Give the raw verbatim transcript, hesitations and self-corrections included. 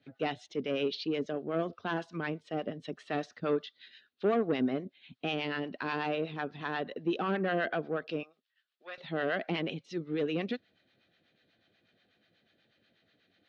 guest today. She is a world-class mindset and success coach for women, and I have had the honor of working with her, and it's really interesting.